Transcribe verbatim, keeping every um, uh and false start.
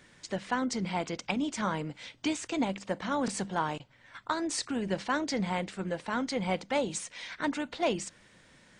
the fountainhead at any time, disconnect the power supply, unscrew the fountainhead from the fountainhead base and replace